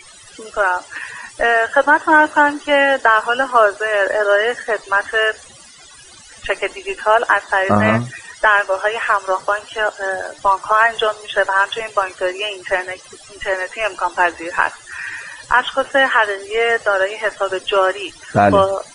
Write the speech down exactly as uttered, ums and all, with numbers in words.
میکنم. خدمتتون عرض کنم که در حال حاضر ارائه خدمت چک دیجیتال از طریق درگاه‌های همراه بانک بانک‌ها انجام میشه و همچنین بانکداری اینترنتی اینترنتی امکان پذیر هست. اشخاص حقیقی دارای حساب جاری بله. با